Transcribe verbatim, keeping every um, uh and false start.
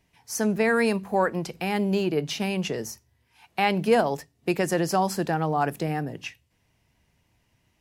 some very important and needed changes, and guilt because it has also done a lot of damage.